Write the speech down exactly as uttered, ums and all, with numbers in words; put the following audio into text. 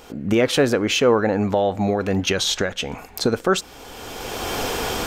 The exercises that we show are going to involve more than just stretching. So the first